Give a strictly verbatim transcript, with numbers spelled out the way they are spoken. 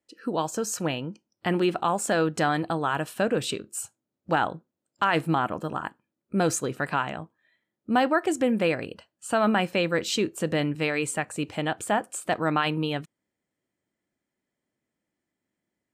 who also swing, and we've also done a lot of photo shoots. Well, I've modeled a lot, mostly for Kyle. My work has been varied. Some of my favorite shoots have been very sexy pinup sets that remind me of